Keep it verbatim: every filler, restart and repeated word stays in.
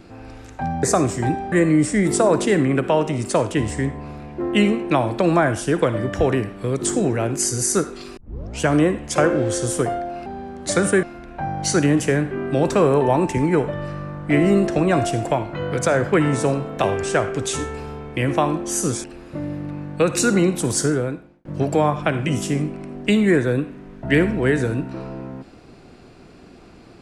上旬，女婿赵建明的胞弟赵建勋因脑动脉血管瘤破裂而猝然辞世，享年才五十岁。陈水四年前，模特儿王庭佑也因同样情况而在会议中倒下不起，年方四十。而知名主持人胡瓜和沥青、音乐人袁惟仁